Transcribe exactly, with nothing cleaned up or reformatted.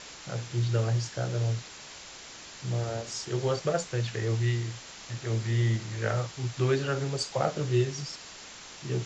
A fim de dar uma arriscada, não. Mas eu gosto bastante, velho. Eu vi, eu vi já, o dois eu já vi umas quatro vezes. E eu